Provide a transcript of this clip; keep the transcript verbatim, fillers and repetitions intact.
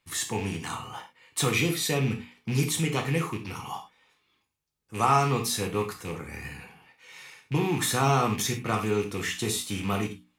vzpomínal. Co živ jsem, nic mi tak nechutnalo. Vánoce, doktore. Bůh sám připravil to štěstí malý